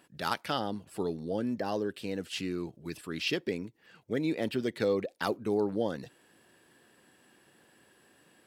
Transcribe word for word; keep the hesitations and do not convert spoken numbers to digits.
dot com for a one dollar can of chew with free shipping when you enter the code outdoor one.